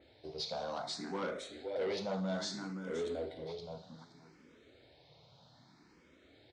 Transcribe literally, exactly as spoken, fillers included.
The scale actually works. There is no mercy. There is no. There is no.